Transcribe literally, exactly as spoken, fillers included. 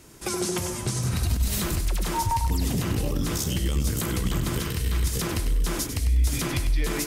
Con las elegancias del oriente. D J